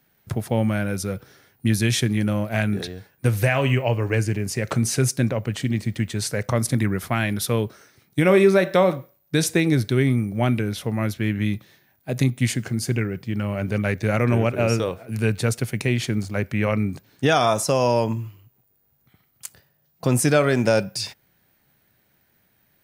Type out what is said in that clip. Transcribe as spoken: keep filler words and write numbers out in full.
performer and as a musician, you know, and yeah, yeah. the value of a residency, a consistent opportunity to just like constantly refine. So, you know, he was like, dog, this thing is doing wonders for Mars Baby. I think you should consider it, you know. And then like, I don't know what else, the justifications like beyond. Yeah, so considering that